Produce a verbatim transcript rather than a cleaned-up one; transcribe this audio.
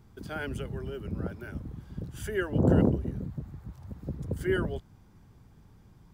the times that we're living right now. Fear will cripple you. Fear will